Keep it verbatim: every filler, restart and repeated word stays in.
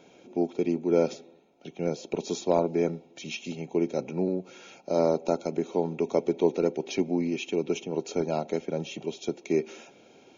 který bude, řekněme, zprocesován během příštích několika dnů, tak abychom do kapitol, které potřebují ještě v letošním roce nějaké finanční prostředky,